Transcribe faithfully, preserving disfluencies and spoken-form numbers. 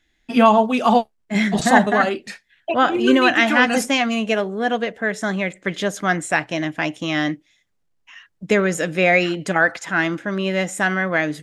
Y'all, we all, all saw the light. Well, you, you know what? I have us. to say, I'm going to get a little bit personal here for just one second, if I can. There was a very dark time for me this summer where I was